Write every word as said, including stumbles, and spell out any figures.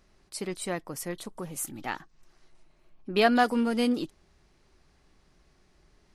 조치를 취할 것을 촉구했습니다. 미얀마 군부는